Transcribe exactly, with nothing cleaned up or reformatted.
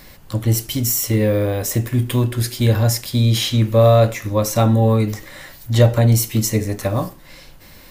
Donc les speeds, c'est euh, c'est plutôt tout ce qui est Husky, Shiba, tu vois, Samoyed, Japanese Spitz, et cetera.